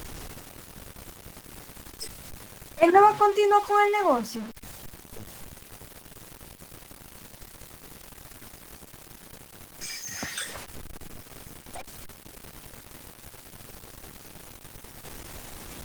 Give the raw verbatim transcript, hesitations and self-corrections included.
Él no va a continuar con el negocio.